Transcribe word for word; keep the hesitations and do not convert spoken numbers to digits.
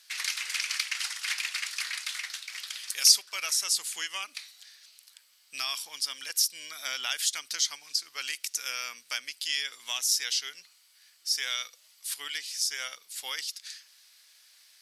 Ja, super, dass das so früh war. Nach unserem letzten äh, Live-Stammtisch haben wir uns überlegt, äh, bei Micky war es sehr schön, sehr fröhlich, sehr feucht.